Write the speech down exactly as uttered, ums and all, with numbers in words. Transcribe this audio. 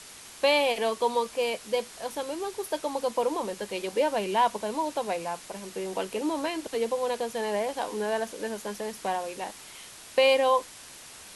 Pero como que, de, o sea, a mí me gusta como que por un momento que yo voy a bailar, porque a mí me gusta bailar, por ejemplo, y en cualquier momento yo pongo una canción de esa, una de, las, de esas canciones para bailar. Pero